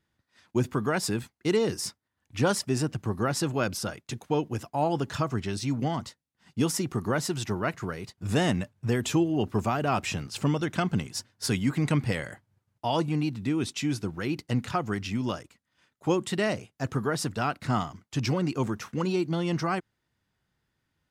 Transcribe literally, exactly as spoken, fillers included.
With Progressive, it is. Just visit the Progressive website to quote with all the coverages you want. You'll see Progressive's direct rate, then their tool will provide options from other companies so you can compare. All you need to do is choose the rate and coverage you like. Quote today at Progressive dot com to join the over twenty-eight million drivers.